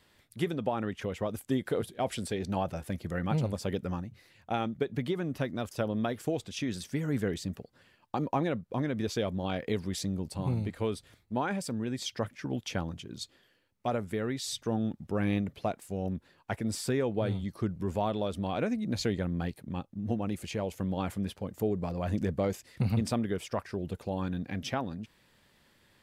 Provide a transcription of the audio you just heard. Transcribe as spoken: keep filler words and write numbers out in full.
given the binary choice, right, the, the option C is neither, thank you very much, mm. unless I get the money. Um, but, but given take that off the table and make forced to choose, it's very, very simple. I'm, I'm going to I'm going to be the C E O of Myer every single time mm. because Myer has some really structural challenges, but a very strong brand platform. I can see a way mm. you could revitalize Myer. I don't think you're necessarily going to make mo- more money for shareholders from Myer from this point forward, by the way. I think they're both mm-hmm. in some degree of structural decline and, and challenge.